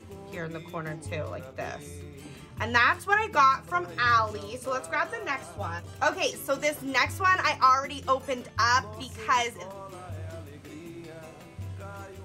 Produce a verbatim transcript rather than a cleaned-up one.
here in the corner too, like this. And that's what I got from Allie. So let's grab the next one. Okay, so this next one I already opened up because